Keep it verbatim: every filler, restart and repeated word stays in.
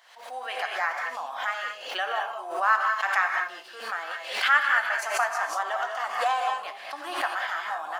คู่ไปกับยาที่หมอให้แล้วลองดูว่าอาการมันดีขึ้นไหมถ้าทานไปสักวันสองวันแล้วอาการแย่ลงเนี่ยต้องรีบกลับมาหาหมอนะ